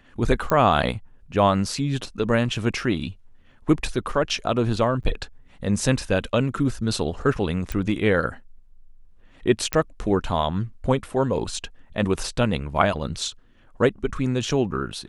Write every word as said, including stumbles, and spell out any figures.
With a cry, John seized the branch of a tree, whipped the crutch out of his armpit, and sent that uncouth missile hurtling through the air. It struck poor Tom, point foremost, and with stunning violence, right between the shoulders